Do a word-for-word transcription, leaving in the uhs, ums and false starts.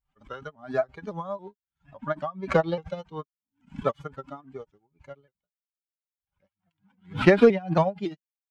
पड़ता है, तो वहाँ जाके तो वहाँ वो अपना काम भी कर लेता है, तो दफ्तर का काम जो होता है वो भी कर लेता है। क्या तो यहाँ गाँव की